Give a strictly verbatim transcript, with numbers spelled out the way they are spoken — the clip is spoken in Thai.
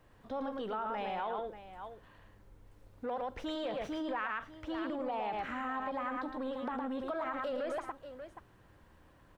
โทษมากี่รอบแล้วรถพี่อ่ะพี่รักพี่ดูแลพาไปล้างทุกวีคบางวีคก็ล้างเองด้วยซ้ำ